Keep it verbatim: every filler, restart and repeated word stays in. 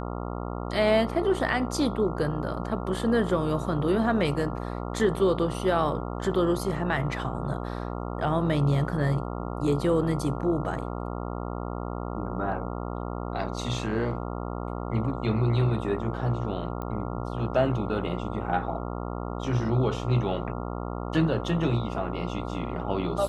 哎，它就是按季度更的，它不是那种有很多，因为它每个制作都需要制作周期还蛮长的，然后每年可能也就那几部吧。明白了。啊，其实你不有没有你有没有觉得就看这种嗯就单独的连续剧还好，就是如果是那种真的真正意义上的连续剧，然后有所